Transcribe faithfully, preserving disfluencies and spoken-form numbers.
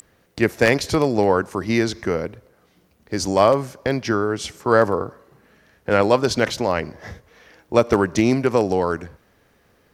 Give thanks to the Lord, for he is good. His love endures forever. And I love this next line. Let the redeemed of the Lord